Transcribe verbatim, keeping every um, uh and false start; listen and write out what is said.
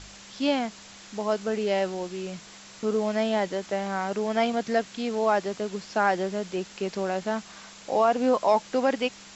ये है, बहुत बढ़िया है वो भी। रोना ही आ जाता है, हाँ रोना ही, मतलब कि वो आ जाता है, गुस्सा आ जाता है देख के थोड़ा सा। और भी अक्टूबर देख।